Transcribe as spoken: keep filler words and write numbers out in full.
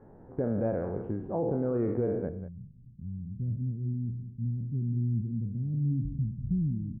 them better, which is ultimately a good thing. Definitely not good news, and the bad news continues.